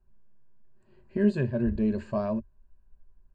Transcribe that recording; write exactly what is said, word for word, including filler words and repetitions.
Here's a header data file